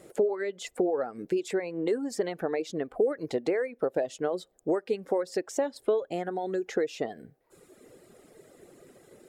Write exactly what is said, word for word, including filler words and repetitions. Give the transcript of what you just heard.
Forage Forum, featuring news and information important to dairy professionals working for successful animal nutrition.